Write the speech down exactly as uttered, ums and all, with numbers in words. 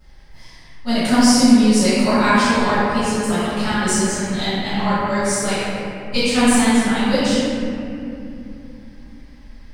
When it comes to music or actual art pieces like canvases and, and, and artworks, like it transcends language.